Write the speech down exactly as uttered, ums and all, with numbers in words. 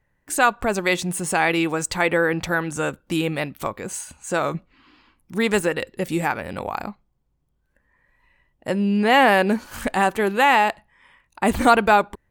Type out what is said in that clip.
Self-Preservation Society was tighter in terms of theme and focus, so revisit it if you haven't in a while. And then, after that, I thought about